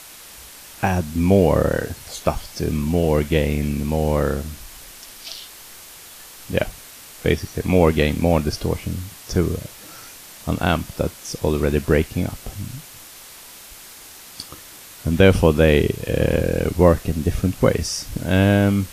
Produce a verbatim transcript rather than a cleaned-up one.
add more stuff to more gain, more, yeah, basically more gain, more distortion to uh, an amp that's already breaking up. And therefore they uh, work in different ways. Um,